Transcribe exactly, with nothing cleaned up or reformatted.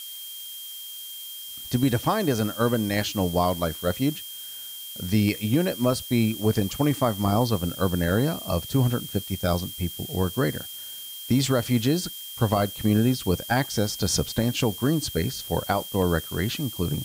To be defined as an urban national wildlife refuge, the unit must be within twenty-five miles of an urban area of two hundred fifty thousand people or greater. These refuges provide communities with access to substantial green space for outdoor recreation, including